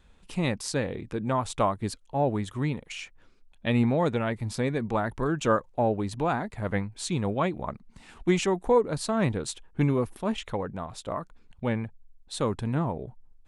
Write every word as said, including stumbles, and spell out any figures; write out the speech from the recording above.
You can't say that nostoc is always greenish, any more than I can say that blackbirds are always black, having seen a white one. We shall quote a scientist who knew a flesh-colored nostoc when so to know